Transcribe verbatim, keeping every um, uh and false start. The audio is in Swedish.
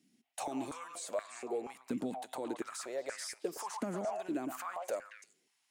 Tom Hurns vann en gång mitten på åttiotalet i Las Vegas. Den första ronden i den fighten